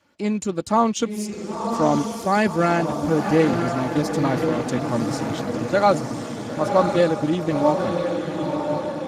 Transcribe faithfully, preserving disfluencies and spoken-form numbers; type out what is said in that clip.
into the townships from five rand per day. He's my guest tonight for our tech conversation. Good evening, welcome.